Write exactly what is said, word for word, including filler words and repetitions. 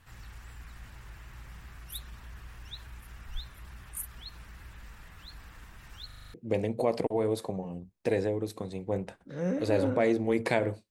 Venden cuatro huevos como en tres euros con cincuenta. O sea, es un país muy caro.